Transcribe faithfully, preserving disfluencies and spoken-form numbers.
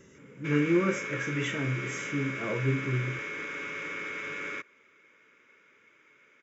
The newest exhibition is seen uh, I've been to